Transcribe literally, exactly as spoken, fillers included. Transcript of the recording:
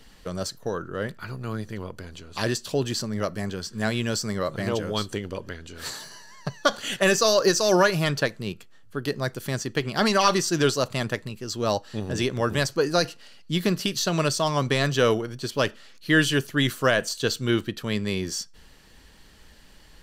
And that's a chord, right? I don't know anything about banjos. I just told you something about banjos. Now you know something about banjos. I know one thing about banjos. And it's all it's all right hand technique for getting like the fancy picking. I mean, obviously there's left hand technique as well mm-hmm. as you get more advanced, but like you can teach someone a song on banjo with just like, here's your three frets, just move between these.